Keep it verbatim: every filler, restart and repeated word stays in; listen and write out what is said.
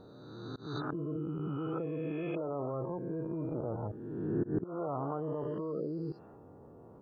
हमारी डॉक्टर